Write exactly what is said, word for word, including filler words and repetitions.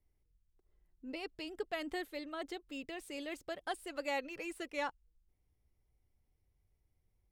में pink panther फिल्मा च पीटर सेलर्स पर हस्से बगैर नेईं रेही सकेआ।